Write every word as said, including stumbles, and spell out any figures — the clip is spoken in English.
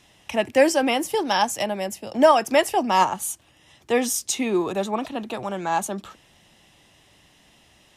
Connecticut. There's a Mansfield, Mass, and a Mansfield... No, it's Mansfield, Mass. There's two. There's one in Connecticut, one in Mass. I'm... Pr-